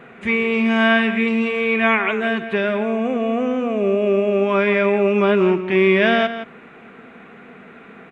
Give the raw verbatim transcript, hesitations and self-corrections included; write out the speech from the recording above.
في هذه لعنة ويوم القيامة